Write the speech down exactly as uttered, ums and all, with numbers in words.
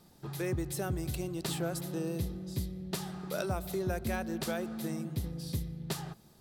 Well, baby, tell me, can you trust this? Well, I feel like I did right things.